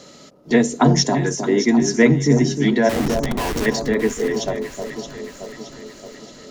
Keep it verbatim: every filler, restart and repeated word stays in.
Des Anstandes wegen zwängt sie sich wieder ins Bett der Gesellschaft.